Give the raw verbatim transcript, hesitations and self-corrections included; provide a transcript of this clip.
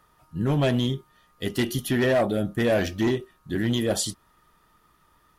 Nomani était titulaire d'un Ph.D. de l'université.